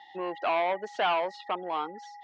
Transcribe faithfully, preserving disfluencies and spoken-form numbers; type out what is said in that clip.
moved all the cells from lungs